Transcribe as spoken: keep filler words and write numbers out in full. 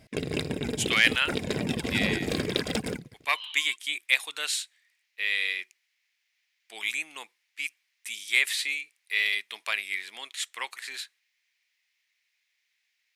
στο ένα, ε, ο ΠΑΟΚ πήγε εκεί έχοντας ε, πολύ νοπή τη γεύση ε, των πανηγυρισμών της πρόκρισης